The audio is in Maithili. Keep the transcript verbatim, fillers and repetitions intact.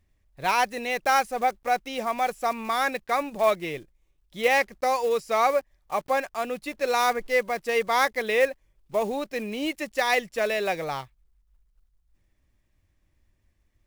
राजनेतासभक प्रति हमर सम्मान कम भऽ गेल किएक तँ ओसब अपन अनुचित लाभकेँ बचयबाक लेल बहुत नीच चालि चलय लगलाह।